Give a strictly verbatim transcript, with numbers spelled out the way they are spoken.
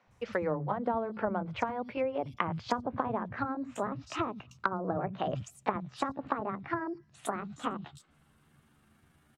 for your one dollar per month trial period at shopify.com slash tech, all lowercase. That's shopify.com slash tech.